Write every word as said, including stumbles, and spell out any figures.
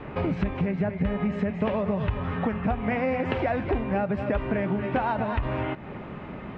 Sé que ella te dice todo. Cuéntame si alguna vez te ha preguntado